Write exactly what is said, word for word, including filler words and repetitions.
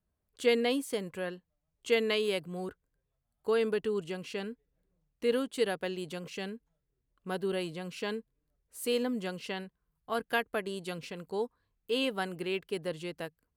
چینی سینٹرل، چینی Egmore, Coimbatore junction, Tiruchirappalli junction, Madurai junction, Salem junction اور کٹپاڈی جنکشن کو اے ون گریڈ کے درجے تک